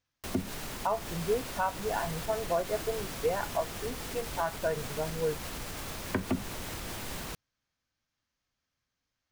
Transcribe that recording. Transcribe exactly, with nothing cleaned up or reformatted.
Auf dem Weg haben wir einen Konvoi der Bundeswehr auf fünfzehn Fahrzeugen überholt.